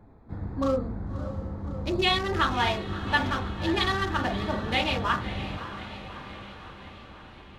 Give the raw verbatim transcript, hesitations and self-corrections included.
มึงไอ้เหี้ยมันทำอะไรมันทำไอ้เหี้ยนั่นมันทำแบบนี้กับมึงได้ไงวะ